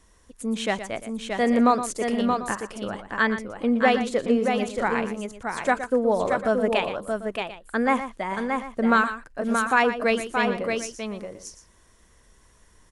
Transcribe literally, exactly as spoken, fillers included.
and shut it. And shut then the monster then came, the monster came to it, and, enraged at losing his pride, struck the wall struck above the, the gate, above the gate, and left there, and left the mark of his five great fingers.